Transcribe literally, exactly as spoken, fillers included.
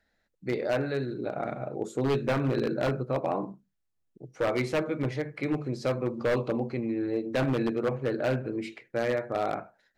بيقلل آه، وصول الدم للقلب طبعا، فبيسبب مشاكل كتير، ممكن يسبب جلطة، ممكن الدم اللي بيروح للقلب مش كفاية،